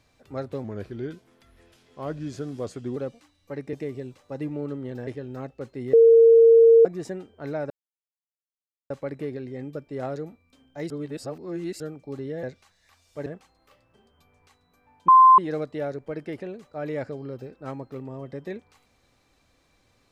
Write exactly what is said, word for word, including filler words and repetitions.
மருத்துவமனைகளில் ஆக்சிஜன் வசதி கூட படுக்கைகள் பதிமூணும் என நாற்பத்தி ஏழு, ஆக்சிஜன் அல்லாத படுக்கைகள் எண்பத்தி ஆறும் ஐசுடன் கூடிய இருபத்தி ஆறு படுக்கைகள் காலியாக உள்ளது. நாமக்கல் மாவட்டத்தில்